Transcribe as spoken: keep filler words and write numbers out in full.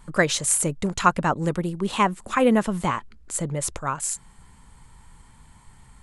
"Gracious Sig, don't talk about liberty. We have quite enough of that," said Miss Pross.